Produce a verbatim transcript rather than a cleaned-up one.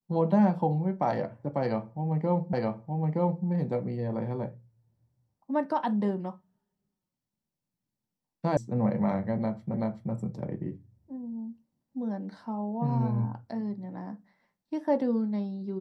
โมด้าคงไม่ไปอ่ะจะไปเหรอเพราะมันก็ไปเหรอเพราะมันก็ไม่เห็นจะมีอะไรเท่าไหร่เพราะมันก็อันเดิมเนาะใช่อันใหม่มาก็น่าน่าน่าน่าสนใจดีอืมเหมือนเขาอืว่ามเออเนี่ยนะที่เคยดูใน